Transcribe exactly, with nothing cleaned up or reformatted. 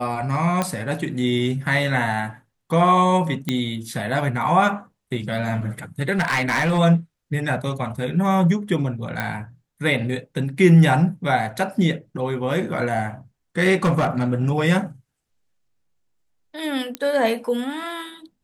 ờ, nó xảy ra chuyện gì hay là có việc gì xảy ra với nó á, thì gọi là mình cảm thấy rất là áy náy luôn. Nên là tôi còn thấy nó giúp cho mình gọi là rèn luyện tính kiên nhẫn và trách nhiệm đối với gọi là cái con vật mà mình nuôi á. Ừ, tôi thấy cũng